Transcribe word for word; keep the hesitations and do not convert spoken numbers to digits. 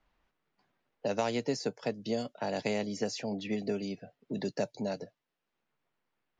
La variété se prête bien à la réalisation d'huile d'olive ou de tapenade.